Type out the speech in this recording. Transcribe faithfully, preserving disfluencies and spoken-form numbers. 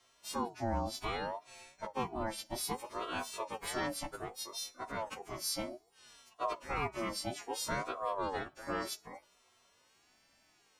Some girls now, a bit more specifically after the consequences of after this sin. In the prior passage, we saw that we were like Prosper.